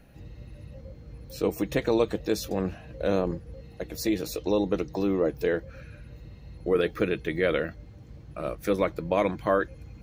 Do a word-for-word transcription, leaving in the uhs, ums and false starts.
So if we take a look at this one, um, I can see it's a little bit of glue right there where they put it together. Uh, feels like the bottom part